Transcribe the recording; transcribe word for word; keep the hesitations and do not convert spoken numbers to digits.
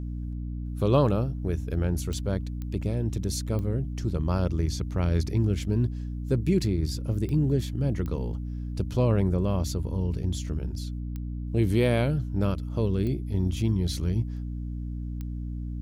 Valona, with immense respect, began to discover, to the mildly surprised Englishman, the beauties of the English madrigal, deploring the loss of old instruments. Rivière, not wholly ingeniously,